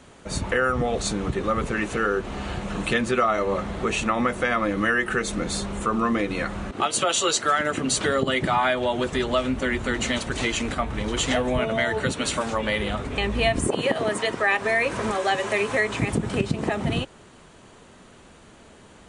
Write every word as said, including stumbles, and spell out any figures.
Aaron Walton with the eleven thirty-third from Kensett, Iowa, wishing all my family a Merry Christmas from Romania. I'm Specialist Griner from Spirit Lake, Iowa with the eleven thirty-third Transportation Company, wishing everyone a Merry Christmas from Romania. And P F C Elizabeth Bradbury from the eleven thirty-third Transportation Company.